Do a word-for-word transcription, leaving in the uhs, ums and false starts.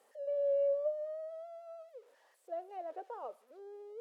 ดีมากแล้วไงเราก็ตอบอืม